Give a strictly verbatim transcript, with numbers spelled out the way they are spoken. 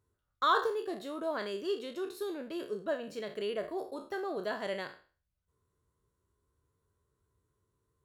ఆధునిక జూడో అనేది జుజుట్సు నుండి ఉద్భవించిన క్రీడకు ఉత్తమ ఉదాహరణ.